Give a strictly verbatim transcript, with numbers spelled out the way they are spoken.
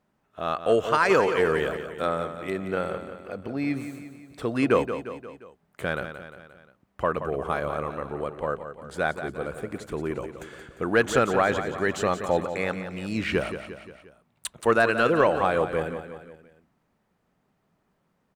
Uh, Ohio area, uh, in, uh, I believe, Toledo, kind of part of Ohio. I don't remember what part exactly, but I think it's Toledo. But Red Sun Rising is a great song called Amnesia. For that, another Ohio band,